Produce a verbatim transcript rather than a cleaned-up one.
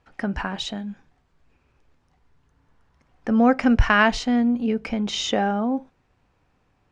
compassion. The more compassion you can show,